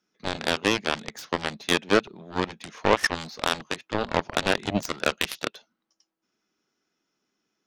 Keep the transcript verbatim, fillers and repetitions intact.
Wenn an Erregern experimentiert wird, wurde die Forschungseinrichtung auf einer Insel errichtet.